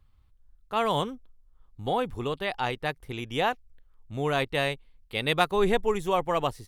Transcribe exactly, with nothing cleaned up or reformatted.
কাৰণ মই ভুলতে আইতাক ঠেলি দিয়াত মোৰ আইতাই কেনেবাকৈহে পৰি যোৱাৰ পৰা বাচিছিল।